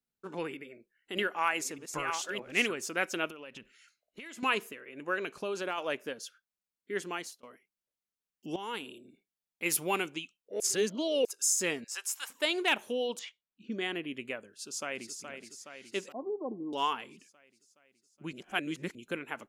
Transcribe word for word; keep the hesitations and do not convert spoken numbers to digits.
bleeding and your eyes have burst open. Anyway, so that's another legend. Here's my theory, and we're going to close it out like this. Here's my story. Lying is one of the oldest sins. It's the thing that holds humanity together, society, society, society. If everybody lied, we you couldn't have a